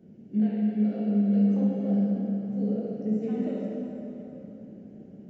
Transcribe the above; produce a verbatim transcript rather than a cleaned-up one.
like uh, like comfort food ah is because